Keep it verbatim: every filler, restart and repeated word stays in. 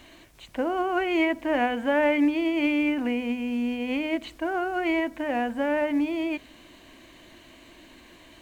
Что это за милый, что это за милый?